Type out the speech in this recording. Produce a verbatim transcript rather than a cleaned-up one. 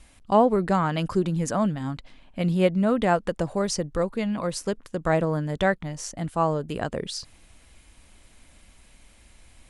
All were gone, including his own mount, and he had no doubt that the horse had broken or slipped the bridle in the darkness and followed the others.